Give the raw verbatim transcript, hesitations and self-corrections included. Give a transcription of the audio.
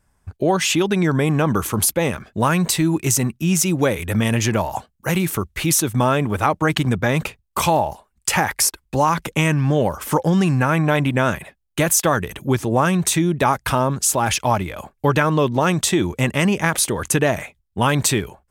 or shielding your main number from spam. Line two is an easy way to manage it all. Ready for peace of mind without breaking the bank? Call, text, block, and more for only nine ninety-nine. Get started with line two dot com slash audio or download Line two in any app store today. Line two.